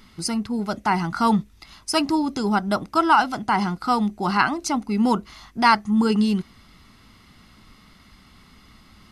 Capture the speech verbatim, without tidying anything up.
doanh thu vận tải hàng không. Doanh thu từ hoạt động cốt lõi vận tải hàng không của hãng trong quý một đạt mười nghìn